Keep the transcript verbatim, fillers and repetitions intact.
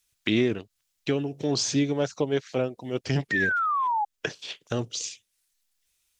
tempero que eu não consigo mais comer frango com meu tempero. Então, ps-